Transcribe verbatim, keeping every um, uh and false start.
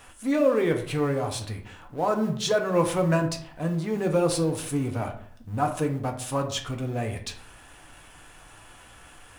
fury of curiosity, one general ferment and universal fever. Nothing but fudge could allay it.